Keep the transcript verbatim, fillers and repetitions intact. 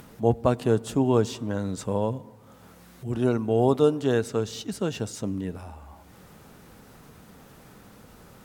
못 박혀 죽으시면서 우리를 모든 죄에서 씻으셨습니다.